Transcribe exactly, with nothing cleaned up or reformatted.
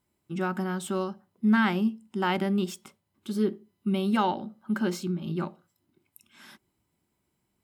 你就要跟他说 Nein, leider nicht， 就是没有，很可惜没有。